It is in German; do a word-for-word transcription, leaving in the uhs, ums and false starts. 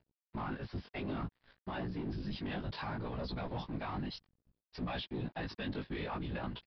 Mal ist es enger, mal sehen Sie sich mehrere Tage oder sogar Wochen gar nicht. Zum Beispiel, als Bente für ihr Abi lernt.